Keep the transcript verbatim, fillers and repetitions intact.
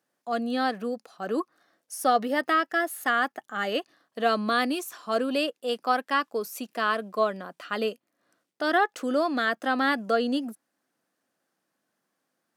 अन्य रूपहरू सभ्यताका साथ आए र मानिसहरूले एकअर्काको सिकार गर्न थाले, तर ठुलो मात्रामा दैनिक